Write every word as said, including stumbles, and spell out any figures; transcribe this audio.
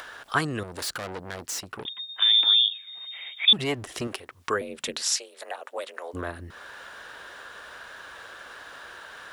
I know the Scarlet Knight's secret. You did think it brave to deceive and outwit an old man.